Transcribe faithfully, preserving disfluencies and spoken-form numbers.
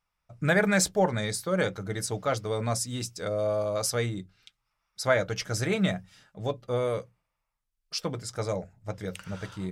Наверное, спорная история, как говорится, у каждого у нас есть э, свои, своя точка зрения. Вот э, что бы ты сказал в ответ на такие